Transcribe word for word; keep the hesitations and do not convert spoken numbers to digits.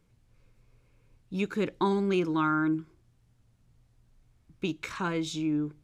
you could only learn because you